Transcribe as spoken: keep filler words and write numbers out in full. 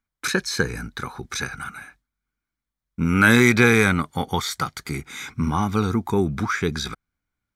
přece jen trochu přehnané. Nejde jen o ostatky, mávl rukou Bušek zve.